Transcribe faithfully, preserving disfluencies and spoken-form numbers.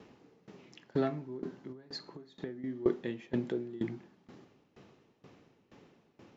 Klang Road, West Coast Ferry Road and Shenton Lane.